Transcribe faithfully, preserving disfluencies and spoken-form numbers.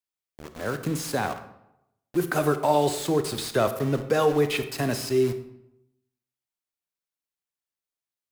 American South. We've covered all sorts of stuff from the Bell Witch of Tennessee